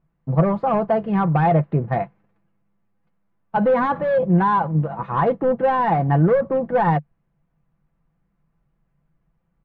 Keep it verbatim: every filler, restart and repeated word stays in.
भरोसा होता है कि यहाँ बायर एक्टिव है। अब यहाँ पे ना हाई टूट रहा है ना लो टूट रहा है,